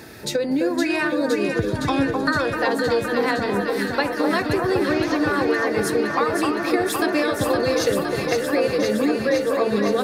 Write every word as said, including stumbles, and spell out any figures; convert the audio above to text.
to a new reality on earth as it is in heaven. By collectively raising our awareness, we've already pierced the veils of illusion and created a new bridge over